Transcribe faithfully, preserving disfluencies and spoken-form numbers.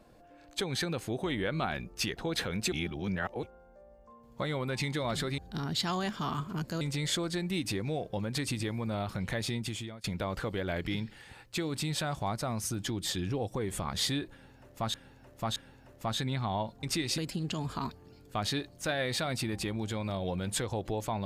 众生的福慧圆满，解脱成就一路而欧。欢迎我们的听众啊，收听啊，小伟好啊，各位。听经说真谛节目，我们这期节目呢，很开心继续邀请到特别来宾，旧金山华藏寺住持若慧法师。法师，法师，法师您好，谢谢。各位听众好。法师，在上一期的节目中呢，我们最后播放了